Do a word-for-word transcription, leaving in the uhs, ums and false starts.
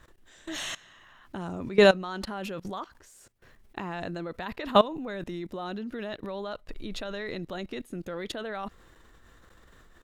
um, we get a montage of locks, uh, and then we're back at home where the blonde and brunette roll up each other in blankets and throw each other off.